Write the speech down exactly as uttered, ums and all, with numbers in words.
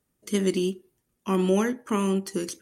activity are more prone to experience